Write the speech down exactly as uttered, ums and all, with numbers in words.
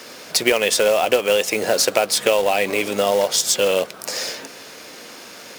To be honest, I don't, I don't really think that's a bad scoreline, even though I lost. So